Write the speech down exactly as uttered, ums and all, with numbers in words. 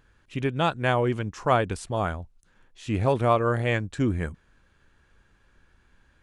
She did not now even try to smile. She held out her hand to him.